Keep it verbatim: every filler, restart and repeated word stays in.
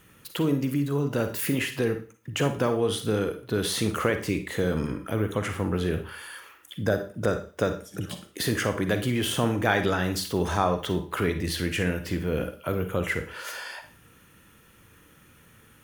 two individuals that finished their job. That was the the syncretic um, agriculture from Brazil. That that that Syntropy that give you some guidelines to how to create this regenerative uh, agriculture.